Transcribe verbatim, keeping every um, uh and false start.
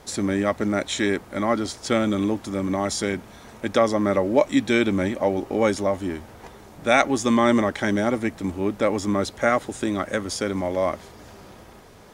to me up in that ship, and I just turned and looked at them and I said, it doesn't matter what you do to me, I will always love you. That was the moment I came out of victimhood. That was the most powerful thing I ever said in my life.